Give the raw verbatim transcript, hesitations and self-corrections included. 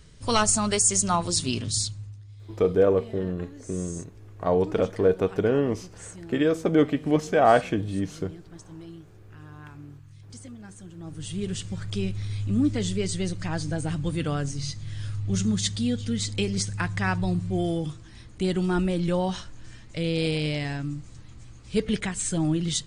circulação desses novos vírus. Dela com, com a outra atleta trans, queria saber o que, que você acha disso. Disseminação de novos vírus, porque em muitas vezes, vezes o caso das arboviroses, os mosquitos eles acabam por ter uma melhor é, replicação, eles